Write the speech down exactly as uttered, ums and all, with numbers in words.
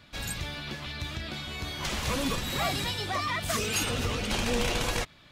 頼んだ。